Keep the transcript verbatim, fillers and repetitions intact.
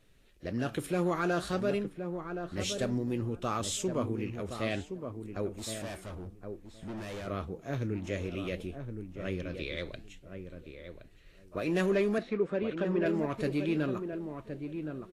لم نقف له على خبر نشتم منه تعصبه للأوثان أو إسفافه بما يراه أهل الجاهلية غير ذي عوج، وإنه ليمثل فريقا من المعتدلين